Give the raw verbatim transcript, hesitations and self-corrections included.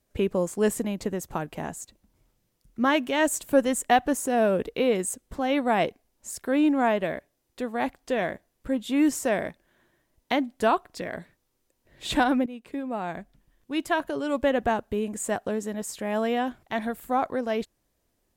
peoples listening to this podcast. My guest for this episode is playwright, screenwriter, director, producer, and doctor, Shamini Kumar. We talk a little bit about being settlers in Australia and her fraught relationship.